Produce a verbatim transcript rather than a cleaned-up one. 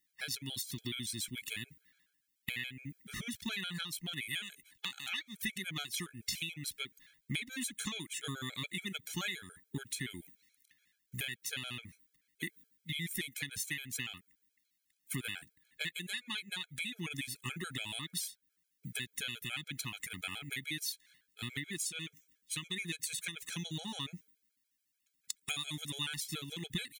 has the most to lose this weekend. And who's playing unhouse money? Yeah, I'm thinking about certain teams, but maybe there's a coach or even a player or two that um, it, you think kind of stands out for that. And, and that might not be one of these underdogs that, uh, that I've been talking about. Maybe it's uh, maybe it's uh, somebody that's just kind of come along uh, over the last uh, little bit